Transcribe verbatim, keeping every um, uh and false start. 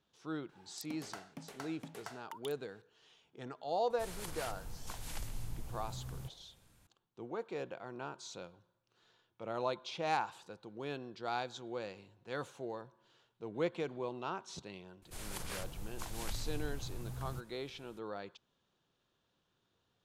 fruit in season, its leaf does not wither. In all that he does, he prospers. The wicked are not so, but are like chaff that the wind drives away. Therefore, the wicked will not stand in the judgment, nor sinners in the congregation of the righteous.